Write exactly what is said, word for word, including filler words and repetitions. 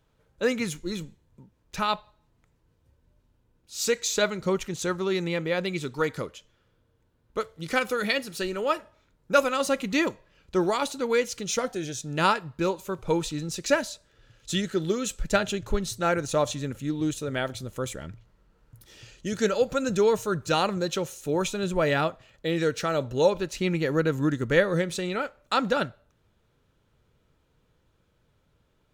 I think he's he's top six, seven coach conservatively in the N B A. I think he's a great coach. But you kind of throw your hands up and say, you know what? Nothing else I could do. The roster, the way it's constructed, is just not built for postseason success. So you could lose potentially Quinn Snyder this offseason if you lose to the Mavericks in the first round. You can open the door for Donovan Mitchell forcing his way out and either trying to blow up the team to get rid of Rudy Gobert or him saying, you know what, I'm done.